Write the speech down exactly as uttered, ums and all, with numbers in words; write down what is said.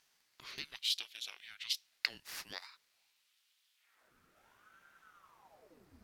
The famous stuff is out here, just don't fly.